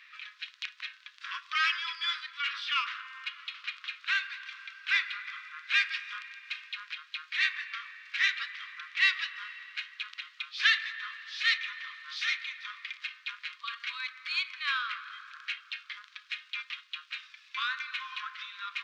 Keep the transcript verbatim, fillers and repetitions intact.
brand new music for the shop. Give it, give it, give it, give it, give it, give it. Shake it up, shake it up, shake it up. One more thing now. One more thing.